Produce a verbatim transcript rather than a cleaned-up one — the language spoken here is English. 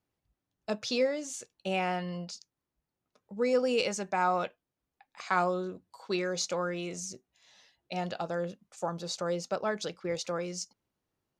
appears and really is about how queer stories and other forms of stories, but largely queer stories,